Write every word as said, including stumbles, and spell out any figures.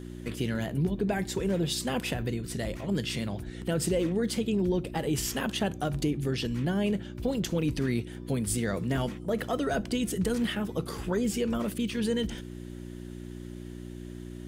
Internet, and welcome back to another Snapchat video today on the channel. Now today we're taking a look at a Snapchat update version nine point twenty-three point zero. Now, like other updates, it doesn't have a crazy amount of features in it,